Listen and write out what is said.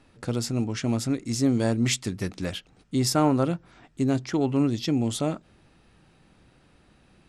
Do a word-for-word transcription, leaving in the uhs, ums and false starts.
karısının boşamasına izin vermiştir dediler. İsa onlara inatçı olduğunuz için Musa